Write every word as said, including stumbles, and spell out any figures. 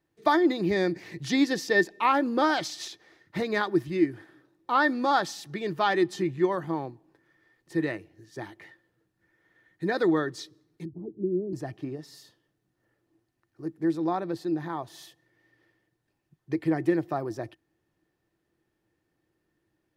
Finding him, Jesus says, I must hang out with you. I must be invited to your home today, Zach. In other words, invite me in, Zacchaeus. Look, there's a lot of us in the house that can identify with Zacchaeus.